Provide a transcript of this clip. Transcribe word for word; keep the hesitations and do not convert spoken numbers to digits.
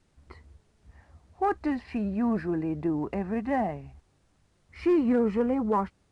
What does she usually do every day? She usually washes